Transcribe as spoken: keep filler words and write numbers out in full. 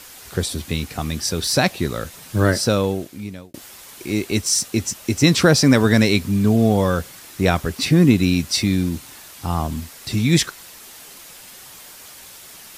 Christmas becoming so secular. Right. So, you know, it, it's it's it's interesting that we're going to ignore the opportunity to um, to use